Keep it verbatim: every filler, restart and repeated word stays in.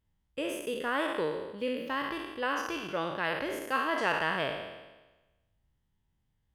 इस इकाई को लिम्फैटिक प्लास्टिक ब्रोंकाइटिस कहा जाता है।